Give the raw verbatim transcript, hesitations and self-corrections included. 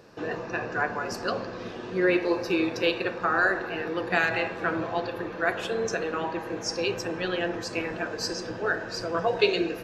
that uh, Drivewise built. You're able to take it apart and look at it from all different directions and in all different states and really understand how the system works. So we're hoping in the